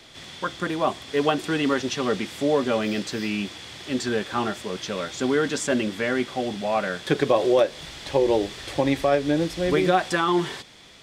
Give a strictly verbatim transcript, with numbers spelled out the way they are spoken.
worked pretty well. It went through the immersion chiller before going into the into the counterflow chiller. So we were just sending very cold water. Took about what, total twenty-five minutes maybe? We got down